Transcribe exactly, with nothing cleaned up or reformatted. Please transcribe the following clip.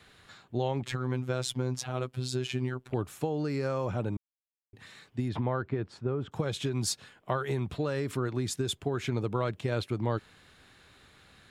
long-term investments, how to position your portfolio, how to these markets. Those questions are in play for at least this portion of the broadcast with Mark.